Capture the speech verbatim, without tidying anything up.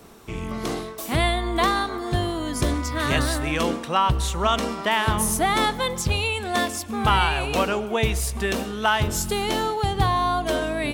And I'm losing time. Yes, the old clock's run down. Seventeen last spring. My, what a wasted life. Still